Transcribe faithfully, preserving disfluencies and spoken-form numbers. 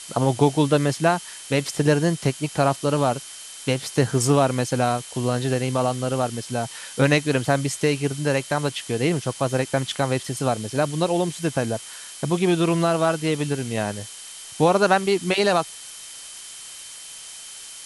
Ama Google'da mesela web sitelerinin teknik tarafları var. Web site hızı var mesela. Kullanıcı deneyim alanları var mesela. Örnek veriyorum, sen bir siteye girdiğinde reklam da çıkıyor değil mi? Çok fazla reklam çıkan web sitesi var mesela. Bunlar olumsuz detaylar. Ya bu gibi durumlar var diyebilirim yani. Bu arada ben bir maile bak